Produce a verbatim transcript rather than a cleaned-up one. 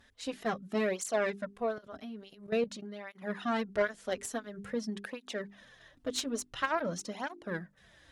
She felt very sorry for poor little Amy, raging there in her high berth like some imprisoned creature, but she was powerless to help her.